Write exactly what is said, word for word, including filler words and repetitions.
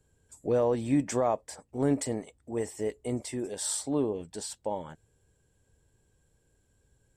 Well, you dropped Linton with it into a slough of despond.